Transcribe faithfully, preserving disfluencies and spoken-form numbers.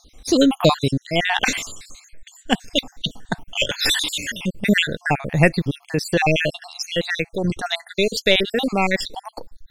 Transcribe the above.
nou, het publiek, dus uh, hij kon niet alleen weer spelen, maar ook